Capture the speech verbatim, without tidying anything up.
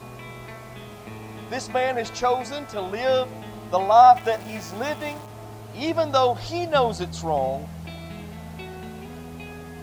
This man has chosen to live the life that he's living, even though he knows it's wrong.